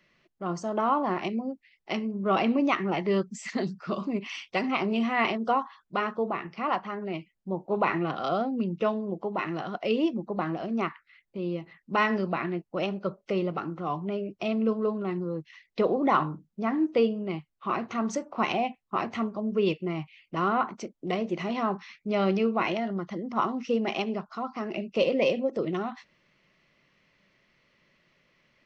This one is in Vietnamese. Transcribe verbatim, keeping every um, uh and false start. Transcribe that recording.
Rồi sau đó là em mới em rồi em mới nhận lại được của người. Chẳng hạn như ha, em có ba cô bạn khá là thân nè, một cô bạn là ở miền Trung, một cô bạn là ở Ý, một cô bạn là ở Nhật. Thì ba người bạn này của em cực kỳ là bận rộn, nên em luôn luôn là người chủ động nhắn tin nè, hỏi thăm sức khỏe, hỏi thăm công việc nè. Đó chị- đấy, chị thấy không, nhờ như vậy á, mà thỉnh thoảng khi mà em gặp khó khăn em kể lể với tụi nó.